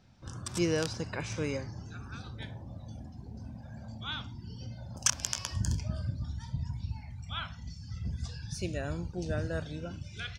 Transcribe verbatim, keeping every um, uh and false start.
Videos de Clash Royale. Si me dan un pulgar de arriba.